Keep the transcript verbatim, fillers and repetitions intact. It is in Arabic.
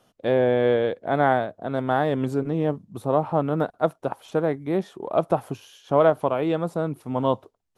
آه، انا انا معايا ميزانيه بصراحه ان انا افتح في شارع الجيش وافتح في الشوارع الفرعيه مثلا في مناطق.